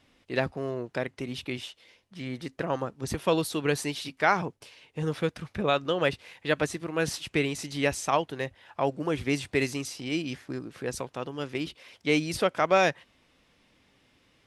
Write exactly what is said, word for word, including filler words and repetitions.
lidar com características de, de trauma. Você falou sobre o acidente de carro, eu não fui atropelado não, mas eu já passei por uma experiência de assalto, né? Algumas vezes presenciei e fui, fui assaltado uma vez, e aí isso acaba